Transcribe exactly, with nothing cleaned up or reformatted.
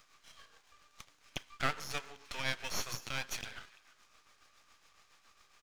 Как зовут твоего создателя?